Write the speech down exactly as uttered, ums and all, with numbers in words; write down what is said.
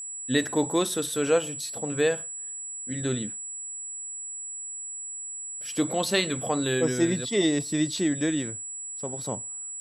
Lait de coco, sauce soja, jus de citron de verre, huile d'olive. Je te conseille de prendre le, Oh, le- ceviche, et- ceviche et huile d'olive. cent pour cent.